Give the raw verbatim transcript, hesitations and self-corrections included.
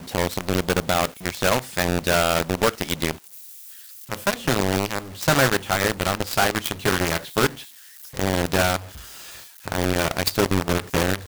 tell us a little bit about yourself and uh, the work that you do. Professionally, I'm semi-retired, but I'm a cybersecurity expert, and uh, I, uh, I still do work there.